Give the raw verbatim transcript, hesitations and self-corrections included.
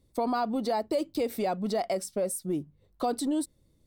From Abuja, take Keffi Abuja Expressway, continue